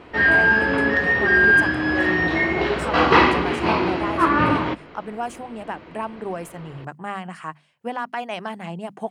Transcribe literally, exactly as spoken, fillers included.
รู้จักเขาจะมาชอบเราได้เอาเป็นว่าช่วงนี้แบบร่ำรวยสนิงมากๆนะคะเวลาไปไหนมาไหนเนี่ยพก